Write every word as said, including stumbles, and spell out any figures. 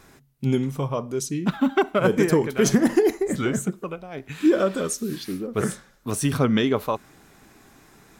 Nympher hadde sie, wenn du ja, tot genau. bist. Das löst sich von allein. Ja, das ist so. Was, was ich halt mega fast